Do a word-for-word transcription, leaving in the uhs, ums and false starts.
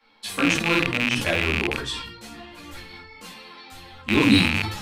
It's French word and just add your doors. You'll need